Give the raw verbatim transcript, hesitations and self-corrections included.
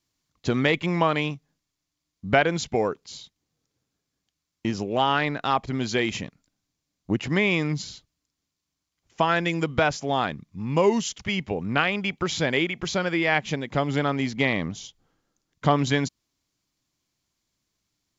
to making money, betting sports, is line optimization, which means finding the best line. Most people, ninety percent, eighty percent of the action that comes in on these games comes in